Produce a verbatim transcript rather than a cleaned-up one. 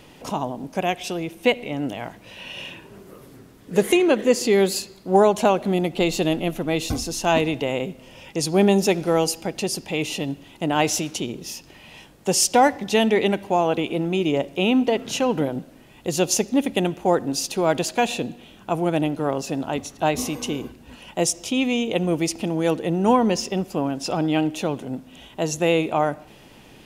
column could actually fit in there. The theme of this year's World Telecommunication and Information Society Day is women's and girls' participation in I C Ts. The stark gender inequality in media aimed at children is of significant importance to our discussion of women and girls in I C T, as T V and movies can wield enormous influence on young children as they are